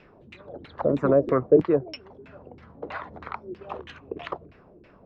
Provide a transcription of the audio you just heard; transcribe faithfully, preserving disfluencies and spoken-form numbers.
That's a nice one. Thank you.